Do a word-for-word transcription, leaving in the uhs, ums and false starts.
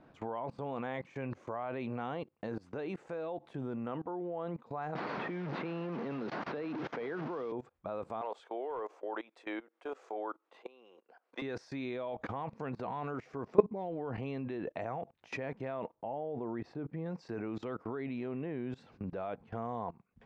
were also in action Friday night as they fell to the number one Class two team in the state, Fairgrove, by the final score of forty-two to fourteen. The S C A All-Conference honors for football were handed out. Check out all the recipients at Ozark Radio News dot com.